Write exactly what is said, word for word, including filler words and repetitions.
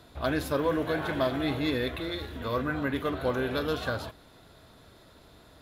आणि सर्व लोकांची मागणी ही आहे की गव्हर्नमेंट मेडिकल कॉलेजला जर शासन